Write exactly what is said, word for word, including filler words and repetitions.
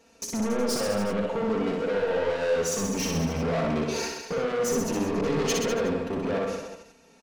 Noi saremmo d'accordo che però è semplice individuarli. Eh, senti, volevo citare il tuo piatto